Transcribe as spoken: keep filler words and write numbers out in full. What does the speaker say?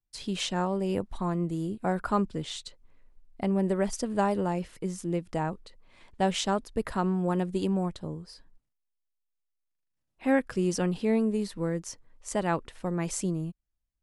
he shall lay upon thee are accomplished, and when the rest of thy life is lived out, thou shalt become one of the immortals." Heracles, on hearing these words, set out for Mycenae.